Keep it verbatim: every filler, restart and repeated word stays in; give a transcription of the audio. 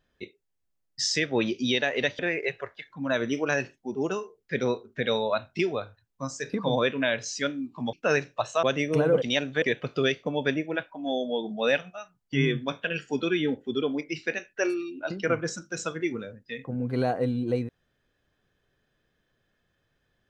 Eh, sí, pues, y y era, era es porque es como una película del futuro, pero, pero antigua. Entonces, Sí, como pues, ver una versión como esta del pasado, acuático, claro. genial ver que después tú veis como películas como modernas que Mm, muestran el futuro y un futuro muy diferente al, al sí, que pues. representa esa película. ¿Cachai? Como que la, el- la idea